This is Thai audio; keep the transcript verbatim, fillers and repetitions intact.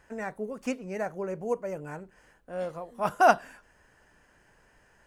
เนี่ยกูก็คิดอย่างนี้แหละกูเลยพูดไปอย่างนั้นเออเขา